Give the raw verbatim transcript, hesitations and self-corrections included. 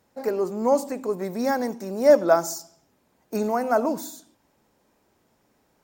que los gnósticos vivían en tinieblas y no en la luz.